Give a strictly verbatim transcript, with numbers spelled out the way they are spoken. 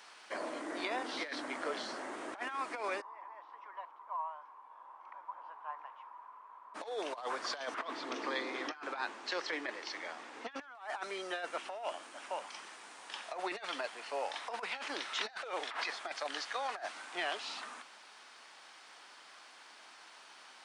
Yes? Yes, because... And I'll go with... Since you left, or what was the time that you... Oh, I would say approximately around about two or three minutes ago. No, no, no, I, I mean uh, before, before. Oh, we never met before. Oh, we haven't? No, we just met on this corner. Yes.